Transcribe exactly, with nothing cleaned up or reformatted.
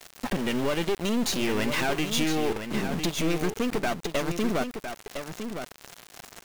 And what did it mean to you? And how did you? And how did you ever think about ever think about ever think about?